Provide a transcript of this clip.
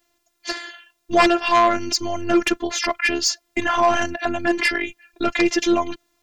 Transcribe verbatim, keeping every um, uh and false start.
One of Haren's more notable structures is Haren Elementary, located along